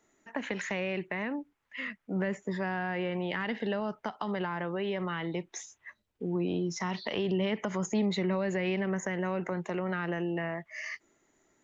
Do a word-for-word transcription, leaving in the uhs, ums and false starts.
حتى في الخيال، فاهم؟ بس ف يعني عارف اللي هو تطقم العربية مع اللبس، ومش عارفة ايه اللي هي التفاصيل، مش اللي هو زينا مثلا اللي هو البنطلون على ال...